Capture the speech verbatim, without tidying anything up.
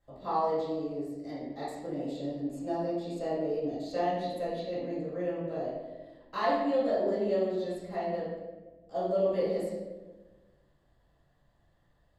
apologies and explanations. Nothing she said made much sense. She said she didn't read the room, but I feel that Lydia was just kind of a little bit his